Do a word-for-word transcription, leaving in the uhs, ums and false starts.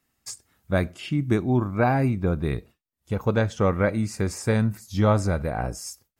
و کی به او رأی داده که خودش را رئیس صنف جا زده است؟